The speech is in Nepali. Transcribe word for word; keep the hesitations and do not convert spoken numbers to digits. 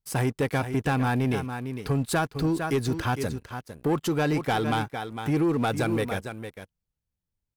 साहित्यका पिता मानिने थुन्चाथु एजुथाचन पोर्चुगाली कालमा तिरुरमा जन्मेका